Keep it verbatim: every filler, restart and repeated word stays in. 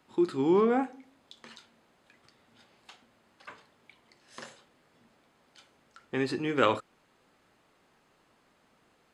Goed roeren. En is het nu wel